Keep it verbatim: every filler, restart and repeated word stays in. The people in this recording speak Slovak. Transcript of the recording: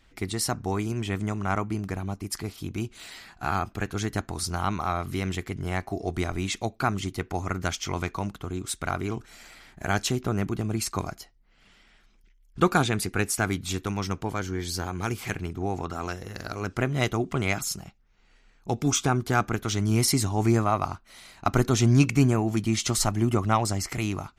keďže sa bojím, že v ňom narobím gramatické chyby, a pretože ťa poznám a viem, že keď nejakú objavíš, okamžite pohrdaš človekom, ktorý ju spravil, radšej to nebudem riskovať. Dokážem si predstaviť, že to možno považuješ za malicherný dôvod, ale, ale pre mňa je to úplne jasné. Opúšťam ťa, pretože nie si zhovievavá a pretože nikdy neuvidíš, čo sa v ľuďoch naozaj skrýva.